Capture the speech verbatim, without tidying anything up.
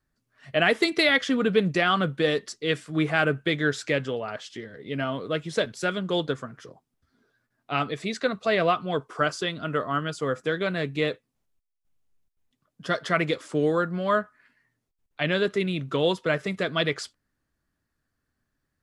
And I think they actually would have been down a bit if we had a bigger schedule last year. You know, like you said, seven goal differential. Um, if he's going to play a lot more pressing under Armas, or if they're going to get try, try to get forward more, I know that they need goals, but I think that might explain